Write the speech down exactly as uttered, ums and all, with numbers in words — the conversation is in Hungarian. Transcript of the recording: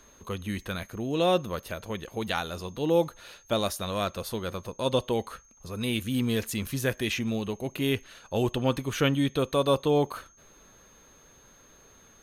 gyűjtenek rólad, vagy hát hogy, hogy áll ez a dolog, felhasználó által szolgáltatott adatok, az a név, e-mail cím, fizetési módok, oké, okay, automatikusan gyűjtött adatok,